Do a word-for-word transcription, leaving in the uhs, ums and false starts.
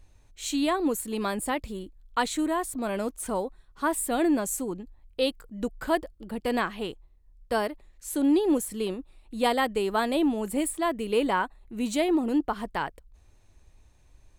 शिया मुस्लिमांसाठी आशुरा स्मरणोत्सव हा सण नसून एक दुःखद घटना आहे, तर सुन्नी मुस्लिम याला देवाने मोझेसला दिलेला विजय म्हणून पाहतात.